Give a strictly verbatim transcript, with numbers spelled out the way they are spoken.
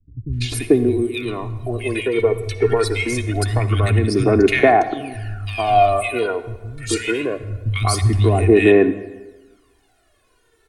thing, you know, when, when you think about DeMarcus Beasley, we're talking about him and his under the cap. Uh, you know, Bruce Arena obviously brought him in